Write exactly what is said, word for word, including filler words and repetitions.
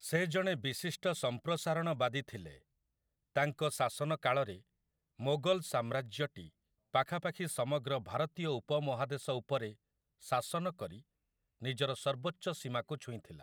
ସେ ଜଣେ ବିଶିଷ୍ଟ ସମ୍ପ୍ରସାରଣବାଦୀ ଥିଲେ । ତାଙ୍କ ଶାସନ କାଳରେ ମୋଗଲ୍ ସାମ୍ରାଜ୍ୟଟି ପାଖାପାଖି ସମଗ୍ର ଭାରତୀୟ ଉପମହାଦେଶ ଉପରେ ଶାସନ କରି ନିଜର ସର୍ବୋଚ୍ଚ ସୀମାକୁ ଛୁଇଁଥିଲା ।